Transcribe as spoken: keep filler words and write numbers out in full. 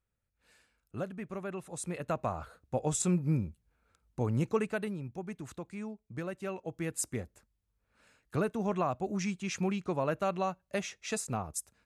Let by provedl v osmi etapách, po osm dní. Po několikadenním pobytu v Tokiu by letěl opět zpět. K letu hodlá použít Šmolíkova letadla Š šestnáct,